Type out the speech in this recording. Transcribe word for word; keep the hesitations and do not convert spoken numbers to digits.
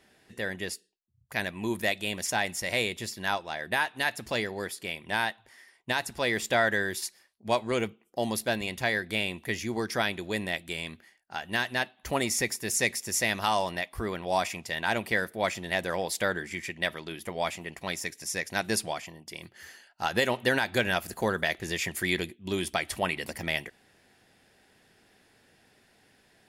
sit there and just kind of move that game aside and say, hey, it's just an outlier. Not not to play your worst game, not not to play your starters, what would have almost been the entire game because you were trying to win that game. Uh, not not twenty-six to six to Sam Howell and that crew in Washington. I don't care if Washington had their whole starters. You should never lose to Washington twenty-six to six. Not this Washington team. Uh, they don't. They're not good enough at the quarterback position for you to lose by twenty to the Commander.